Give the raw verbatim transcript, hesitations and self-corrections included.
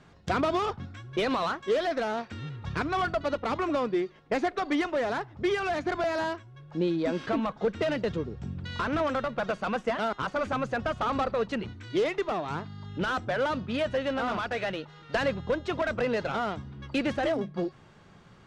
రాంబాబు ఏం మావా? ఏ లేదురా, అన్నం వంట పెద్ద ప్రాబ్లం గా ఉంది. ఎసట్లో బియ్యం పోయాలా, బియ్యంలో ఎసరు పోయాలా? నీ ఎంకమ్మ కొట్టేనంటే చూడు. అన్నం వండటం పెద్ద సమస్య, అసలు సమస్య అంతా సాంబార్తో వచ్చింది. ఏంటి బావా? నా పెళ్ళాం బిఏ చదివిందన్న మాట గాని దానికి కొంచెం కూడా బ్రెయిన్ లేదురా. ఇది సరే ఉప్పు,